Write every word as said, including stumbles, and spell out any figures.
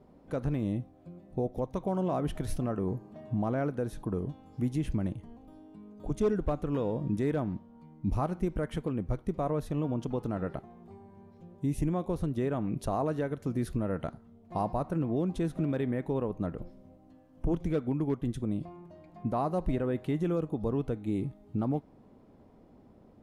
కథని ఓ కొత్త కోణంలో ఆవిష్కరిస్తున్నాడు మలయాళ దర్శకుడు విజీష్ మణి. కుచేలుడి పాత్రలో జయరాం భారతీయ ప్రేక్షకుల్ని భక్తి పారవస్యంలో ముంచబోతున్నాడట. ఈ సినిమా కోసం జయరాం చాలా జాగ్రత్తలు తీసుకున్నాడట. ఆ పాత్రని ఓన్ చేసుకుని మరీ మేకోవర్ అవుతున్నాడు. పూర్తిగా గుండు కొట్టించుకుని దాదాపు ఇరవై కేజీల వరకు బరువు తగ్గి నమో